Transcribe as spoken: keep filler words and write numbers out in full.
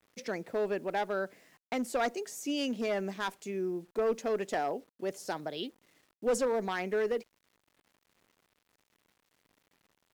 during COVID, whatever. And so I think seeing him have to go toe to toe with somebody was a reminder that